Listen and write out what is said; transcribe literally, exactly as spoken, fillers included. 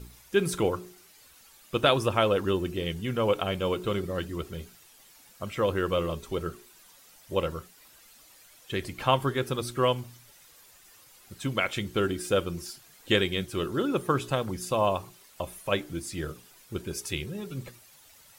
Didn't score. But that was the highlight reel of the game. You know it, I know it. Don't even argue with me. I'm sure I'll hear about it on Twitter. Whatever. J T Compher gets in a scrum. The two matching thirty-sevens getting into it. Really the first time we saw a fight this year with this team. They had been